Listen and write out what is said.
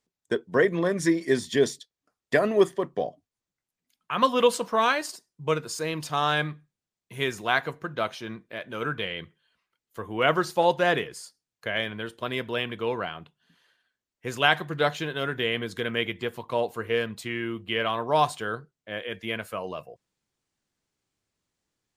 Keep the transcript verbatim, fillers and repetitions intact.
that Braden Lindsey is just done with football. I'm a little surprised, but at the same time, his lack of production at Notre Dame, for whoever's fault that is, okay, and there's plenty of blame to go around, his lack of production at Notre Dame is going to make it difficult for him to get on a roster at, at the N F L level.